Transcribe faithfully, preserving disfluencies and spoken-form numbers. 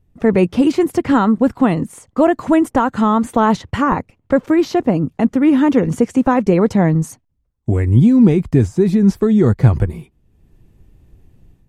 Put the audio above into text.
for vacations to come with Quince. Go to quince.com slash pack for free shipping and three sixty-five day returns. When you make decisions for your company,